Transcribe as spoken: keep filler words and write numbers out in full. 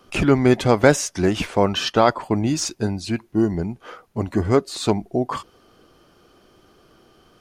Kilometer westlich von Strakonice in Südböhmen und gehört zum Okres